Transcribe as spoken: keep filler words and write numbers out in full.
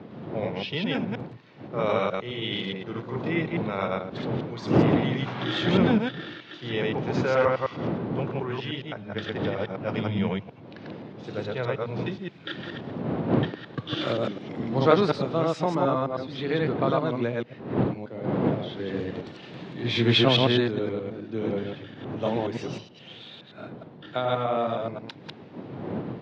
машины и de la possibilité qui est nécessaire d'oncologie à la Réunion. Sébastien va commencer. Euh, bonjour à tous, Vincent m'a suggéré de parler en anglais. Donc, euh, je vais changer de, de langue aussi. Euh,